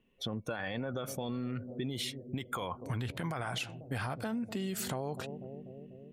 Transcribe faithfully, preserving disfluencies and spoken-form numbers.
Und der eine davon bin ich, Nico. Und ich bin Balázs. Wir haben die Frau